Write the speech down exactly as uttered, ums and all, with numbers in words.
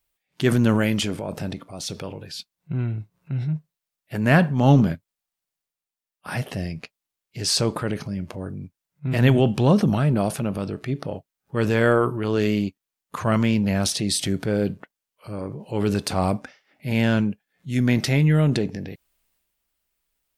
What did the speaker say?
given the range of authentic possibilities. Mm-hmm. And that moment, I think, is so critically important. Mm-hmm. And it will blow the mind often of other people where they're really crummy, nasty, stupid, uh, over the top, and you maintain your own dignity.